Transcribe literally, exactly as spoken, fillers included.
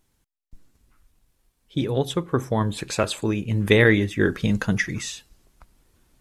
He also performed successfully in various European countries.